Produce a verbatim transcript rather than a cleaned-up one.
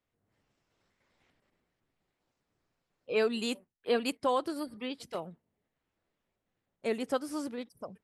Eu li, eu li todos os Bridgerton. Eu li todos os Bridgerton.